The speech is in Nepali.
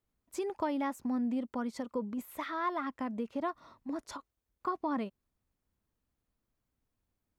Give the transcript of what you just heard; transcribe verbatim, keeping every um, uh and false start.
प्राचीन कैलाश मन्दिर परिसरको विशाल आकार देखेर म छक्क परेँ।